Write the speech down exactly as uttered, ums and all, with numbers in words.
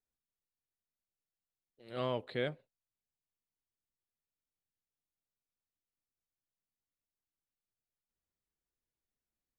Ja, okay.